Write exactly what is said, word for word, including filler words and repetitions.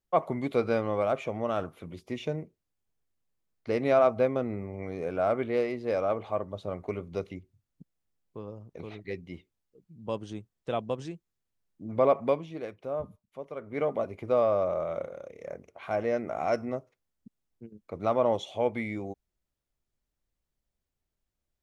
على الكمبيوتر دايما ما بلعبش عموما على في البلاي ستيشن. تلاقيني العب دايما الالعاب اللي هي ايه زي العاب الحرب مثلا كول اوف داتي، كل الحاجات دي. بابجي، تلعب بابجي؟ بلعب بابجي، لعبتها فترة كبيرة وبعد كده يعني حاليا قعدنا. كنا بنلعب انا واصحابي